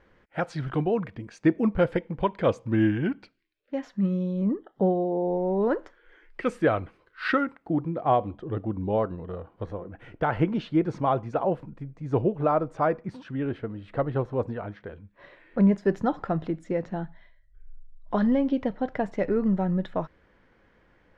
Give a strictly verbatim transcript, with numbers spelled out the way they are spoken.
Herzlich willkommen bei Ungedings, dem unperfekten Podcast mit Jasmin und Christian. Schönen guten Abend oder guten Morgen oder was auch immer. Da hänge ich jedes Mal. Diese, Auf- die, diese Hochladezeit ist schwierig für mich. Ich kann mich auf sowas nicht einstellen. Und jetzt wird es noch komplizierter. Online geht der Podcast ja irgendwann Mittwoch.